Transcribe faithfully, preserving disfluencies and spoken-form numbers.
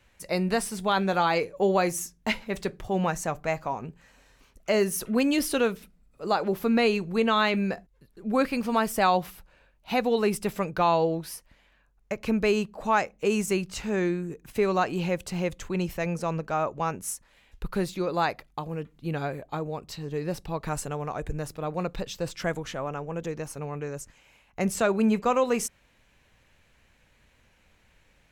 and this is one that I always have to pull myself back on, is when you sort of, like, well, for me, when I'm working for myself, have all these different goals, it can be quite easy to feel like you have to have twenty things on the go at once, because you're like, I want to, you know, I want to do this podcast and I want to open this, but I want to pitch this travel show and I want to do this and I want to do this. And so when you've got all these